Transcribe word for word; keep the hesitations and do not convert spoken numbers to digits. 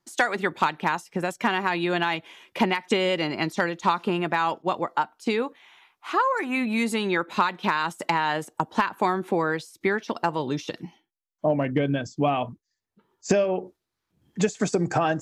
start with your podcast, because that's kind of how you and I connected and, and started talking about what we're up to. How are you using your podcast as a platform for spiritual evolution? Oh my goodness. Wow. So just for some context,